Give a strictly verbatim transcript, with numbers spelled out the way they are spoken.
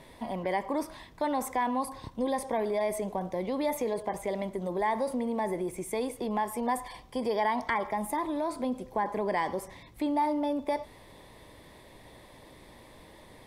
En Veracruz conozcamos nulas probabilidades en cuanto a lluvia, cielos parcialmente nublados, mínimas de dieciséis y máximas que llegarán a alcanzar los veinticuatro grados. Finalmente,